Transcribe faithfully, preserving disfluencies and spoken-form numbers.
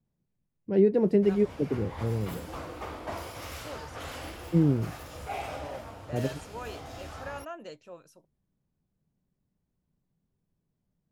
まあ、言うても点滴打ったけど、あれなので。そうですよね。うん。そう。えー、すごい。え、それはなんで今日そ